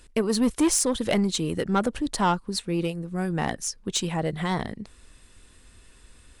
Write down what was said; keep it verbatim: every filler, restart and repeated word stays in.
It was with this sort of energy that Mother Plutarque was reading the romance which she had in hand.